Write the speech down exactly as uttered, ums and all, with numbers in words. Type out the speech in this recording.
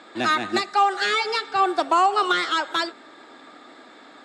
nè con ai nhá con tờ bông mà ai ở